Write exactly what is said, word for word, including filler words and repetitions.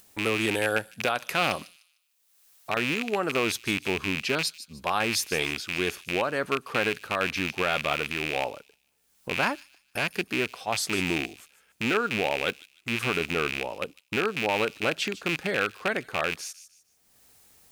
millionaire dot com. Are you one of those people who just buys things with whatever credit card you grab out of your wallet? Well, that, that could be a costly move. NerdWallet, you've heard of NerdWallet. NerdWallet lets you compare credit cards